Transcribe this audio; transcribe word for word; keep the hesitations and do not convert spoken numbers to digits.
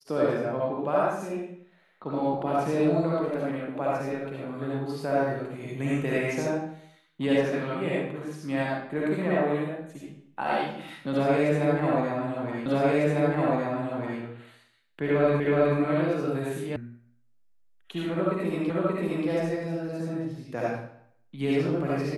Esto es, a ocuparse, como ocuparse de uno, pero también ocuparse de lo que a uno le gusta, de lo que le interesa y hacerlo bien. Pues mi a- creo que mi abuela, sí, ay, no sabía si era mi abuela o mi abuelo, no sabía si era mi abuela o mi abuelo, pero, al- pero alguno de los dos decía que uno lo que tiene, que uno lo que tiene que hacer es hacerse necesitar. Y eso me parece